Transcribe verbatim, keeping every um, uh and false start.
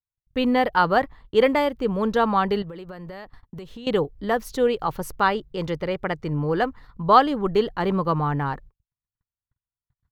பின்னர் அவர் இரண்டாயிரத்து மூன்றாம் ஆண்டில் வெளிவந்த the hero: love story of a spy என்ற திரைப்படத்தின் மூலம் பாலிவுட்டில் அறிமுகமானார்.